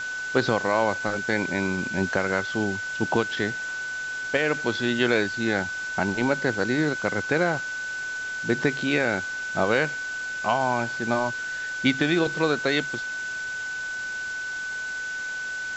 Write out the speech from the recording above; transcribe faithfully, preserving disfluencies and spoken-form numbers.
pues ahorraba bastante en, en, en cargar su, su coche. Pero pues sí, yo le decía, anímate a salir de la carretera, vete aquí a, a ver. No, es que no. Y te digo otro detalle, pues